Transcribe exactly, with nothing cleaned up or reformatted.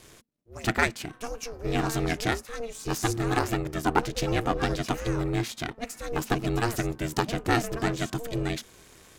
Czekajcie, nie rozumiecie? Następnym razem, gdy zobaczycie niebo, będzie to w innym mieście. Następnym razem, gdy zdacie test, będzie to w innej...